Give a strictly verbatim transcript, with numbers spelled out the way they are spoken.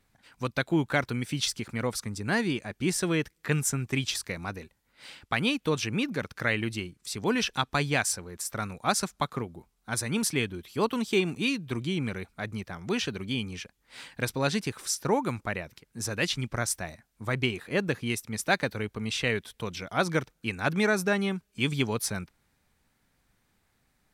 Вот такую карту мифических миров Скандинавии описывает концентрическая модель. По ней тот же Мидгард, край людей, всего лишь опоясывает страну асов по кругу, а за ним следуют Йотунхейм и другие миры, одни там выше, другие ниже. Расположить их в строгом порядке задача непростая. В обеих Эддах есть места, которые помещают тот же Асгард и над мирозданием, и в его центр.